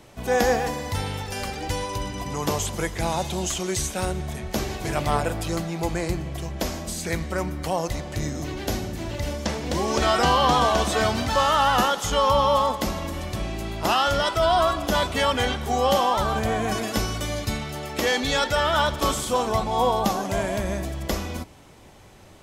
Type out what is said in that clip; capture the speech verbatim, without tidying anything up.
Non ho sprecato un solo istante per amarti ogni momento, sempre un po' di più. Una rosa e un bacio alla donna che ho nel cuore, che mi ha dato solo amore